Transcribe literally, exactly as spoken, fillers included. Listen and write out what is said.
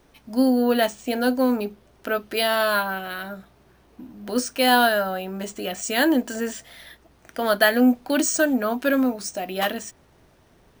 Google, haciendo como mi propia búsqueda o investigación. Entonces, como tal, un curso no, pero me gustaría recibir